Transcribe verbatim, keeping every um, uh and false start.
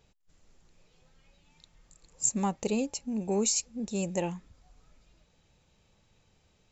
смотреть гусь гидра